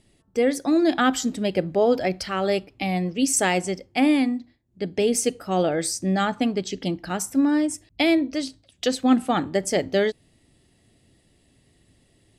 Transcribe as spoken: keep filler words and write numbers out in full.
There's only option to make it bold, italic, and resize it, and the basic colors, nothing that you can customize. And there's just one font, that's it. There's